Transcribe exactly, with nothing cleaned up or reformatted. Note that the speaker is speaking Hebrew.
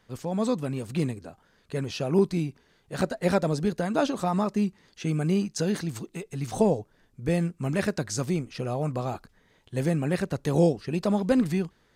הרפורמה הזאת ואני אפגין נגדה. כן, ושאלו אותי, איך אתה, איך אתה מסביר את העמדה שלך? אמרתי שאם אני צריך לבחור בין ממלכת הכזבים של אהרון ברק לבין ממלכת הטרור של איתמר בן גביר,